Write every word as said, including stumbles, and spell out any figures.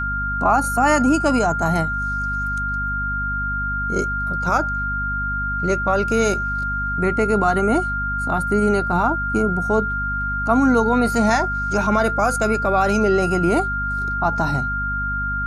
पास शायद ही कभी आता है। अर्थात लेखपाल के बेटे के बारे में शास्त्री जी ने कहा कि बहुत कम उन लोगों में से है जो हमारे पास कभी कभार ही मिलने के लिए आता है।